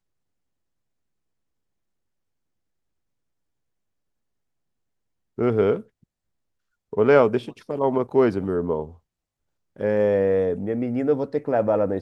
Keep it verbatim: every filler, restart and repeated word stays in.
Aham. Ô, Léo, deixa eu te falar uma coisa, meu irmão. É, minha menina, eu vou ter que levar ela na